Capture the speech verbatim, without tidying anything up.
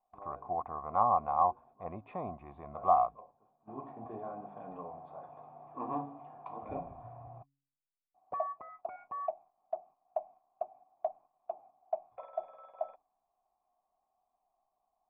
for a quarter of an hour now any changes in the blood. Blut hinterher eine Veränderung zeigt. Mhm. Okay.